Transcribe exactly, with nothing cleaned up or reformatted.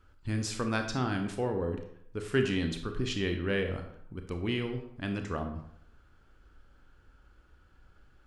Hence from that time forward the Phrygians propitiate Rhea with the wheel and the drum.